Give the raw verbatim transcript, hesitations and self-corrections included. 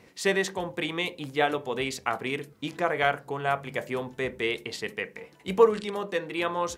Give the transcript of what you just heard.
se descomprime y ya lo podéis abrir y cargar con la aplicación P P S P P. Y por último tendríamos